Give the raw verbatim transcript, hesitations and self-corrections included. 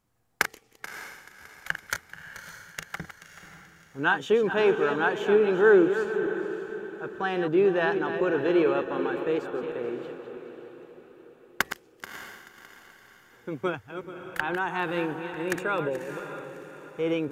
I'm not shooting paper, I'm not shooting groups. I plan to do that, and I'll put a video up on my Facebook page. I'm not having any trouble hitting